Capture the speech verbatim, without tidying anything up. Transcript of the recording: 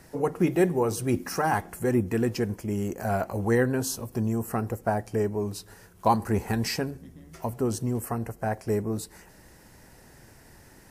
What we did was we tracked very diligently uh, awareness of the new front of pack labels, comprehension mm-hmm. of those new front of pack labels,